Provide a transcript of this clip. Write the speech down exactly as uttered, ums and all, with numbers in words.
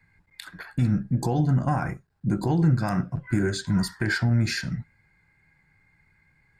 In "GoldenEye", the Golden Gun appears in a special mission.